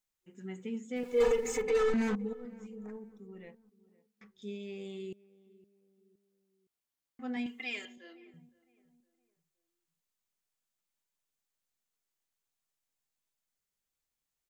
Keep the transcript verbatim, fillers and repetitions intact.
Mas tenho certeza que você tem uma boa desenvoltura, porque na empresa.